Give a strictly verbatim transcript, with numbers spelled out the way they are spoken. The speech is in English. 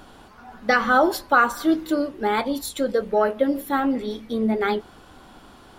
The house passed through marriage to the Boyton family in the nineteenth century.